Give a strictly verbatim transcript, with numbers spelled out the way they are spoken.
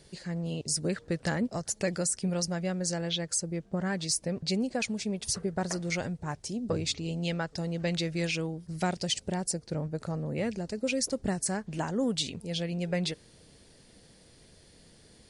ani złych pytań. Od tego, z kim rozmawiamy, zależy, jak sobie poradzi z tym. Dziennikarz musi mieć w sobie bardzo dużo empatii, bo jeśli jej nie ma, to nie będzie wierzył w wartość pracy, którą wykonuje, dlatego, że jest to praca dla ludzi. Jeżeli nie będzie